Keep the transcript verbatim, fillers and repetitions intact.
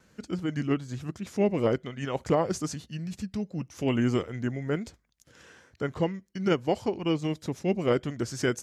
ist, wenn die Leute sich wirklich vorbereiten und ihnen auch klar ist, dass ich ihnen nicht die Doku vorlese in dem Moment. Dann kommen in der Woche oder so zur Vorbereitung, das ist ja jetzt